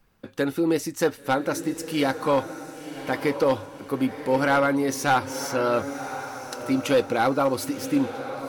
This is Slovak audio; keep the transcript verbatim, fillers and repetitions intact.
Ten film je síce fantastický ako takéto akoby pohrávanie sa s tým, čo je pravda, alebo s tým,